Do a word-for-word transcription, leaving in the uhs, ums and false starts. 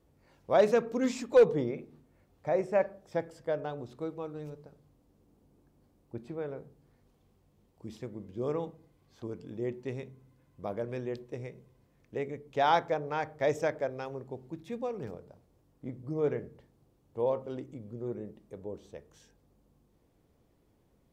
वैसे पुरुष को भी कैसा सेक्स करना उसको भी मालूम नहीं होता, कुछ भी अलग। कुछ न कुछ जोरों सो लेटते हैं, बगल में लेटते हैं, लेकिन क्या करना कैसा करना उनको कुछ भी मालूम नहीं होता। Ignorant, totally ignorant about sex.